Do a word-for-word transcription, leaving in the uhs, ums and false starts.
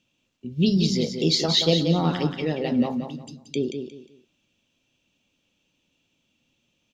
vise essentiellement à réduire la morbidité.